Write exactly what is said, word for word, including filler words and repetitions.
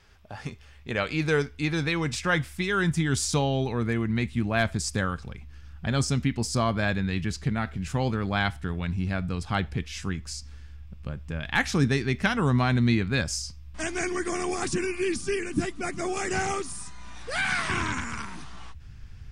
Uh, you know, either either they would strike fear into your soul or they would make you laugh hysterically. I know some people saw that and they just could not control their laughter when he had those high-pitched shrieks. But uh, actually, they, they kind of reminded me of this. And then we're going to Washington, D C to take back the White House! Yeah!